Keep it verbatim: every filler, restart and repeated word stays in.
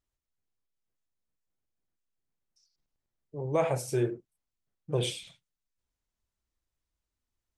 والله حسيت. ماشي.